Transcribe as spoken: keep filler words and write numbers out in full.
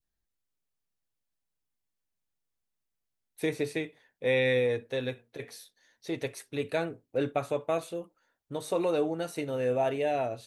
Sí, sí, sí. Eh, te, le- te ex- sí, te explican el paso a paso, no solo de una, sino de varias.